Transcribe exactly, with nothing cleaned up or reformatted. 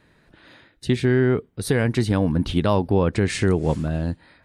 其实虽然之前我们提到过，这是我们